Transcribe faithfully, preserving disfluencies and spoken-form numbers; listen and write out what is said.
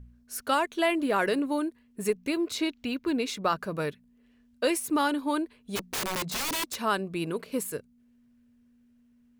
سکاٹ لینڈ یارڈن ووٚن زِ تِم چھِ ٹیپہِ نِش باخبر، أسۍ مانہون یہِ پنِنہِ جٲری چھان بیٖنُک حصہٕ۔